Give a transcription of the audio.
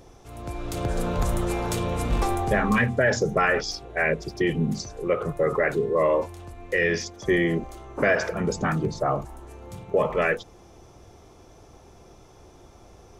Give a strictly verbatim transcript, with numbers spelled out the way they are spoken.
Yeah, my first advice uh, to students looking for a graduate role is to first understand yourself. What drives